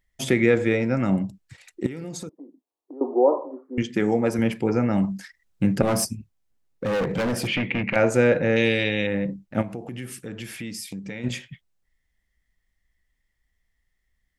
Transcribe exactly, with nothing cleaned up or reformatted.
cheguei a ver ainda não. Eu não sou. Eu gosto de filmes de terror, mas a minha esposa não. Então, assim, é, para me assistir aqui em casa é, é um pouco dif- é difícil, entende?